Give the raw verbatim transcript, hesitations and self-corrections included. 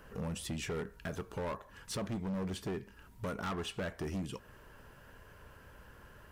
orange t-shirt at the park. Some people noticed it, but I respect it. He was